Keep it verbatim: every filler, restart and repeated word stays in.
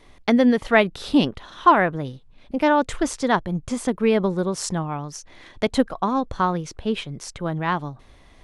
and then the thread kinked horribly and got all twisted up in disagreeable little snarls that took all Polly's patience to unravel.